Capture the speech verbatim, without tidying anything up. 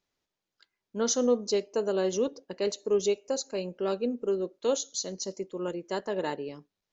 No són objecte de l'ajut aquells projectes que incloguin productors sense titularitat agrària.